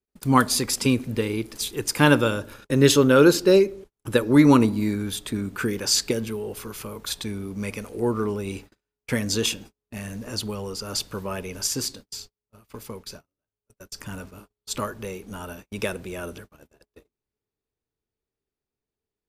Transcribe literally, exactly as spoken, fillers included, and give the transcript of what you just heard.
the March sixteenth date. It's, it's kind of a initial notice date that we want to use to create a schedule for folks to make an orderly transition, and as well as us providing assistance uh, for folks out. But that's kind of a start date, not a you got to be out of there by that date.